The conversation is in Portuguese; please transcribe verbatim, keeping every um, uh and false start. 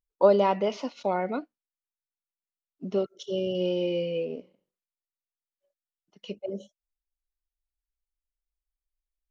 olhar dessa forma do que do que pens